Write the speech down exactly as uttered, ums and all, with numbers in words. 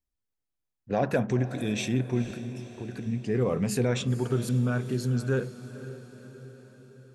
Zaten polik, e, şehir poliklinik, poliklinikleri var. Mesela şimdi burada bizim merkezimizde